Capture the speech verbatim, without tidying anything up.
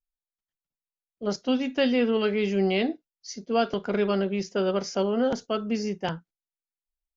L'Estudi-taller d'Oleguer Junyent, situat al carrer Bonavista de Barcelona, es pot visitar.